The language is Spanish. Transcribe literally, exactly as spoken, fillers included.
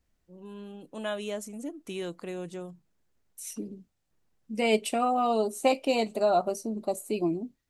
un- una vida sin sentido, creo yo. Sí. De hecho, sé que el trabajo es un castigo, ¿no?